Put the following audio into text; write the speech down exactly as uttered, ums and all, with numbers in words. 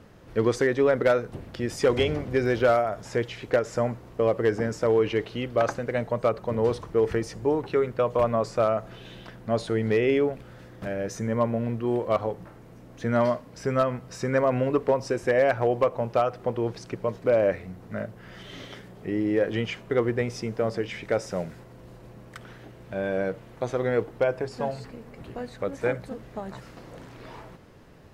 Eu gostaria de lembrar que se alguém desejar certificação pela presença hoje aqui, basta entrar em contato conosco pelo Facebook ou então pela nossa nosso e-mail, é, cinemamundo cinema, cinema, cinemamundo ponto c c e arroba contato ponto u f s c ponto b r, né? E a gente providencia então a certificação. É, passar para o meu Peterson. Acho que pode, pode ser? Pode.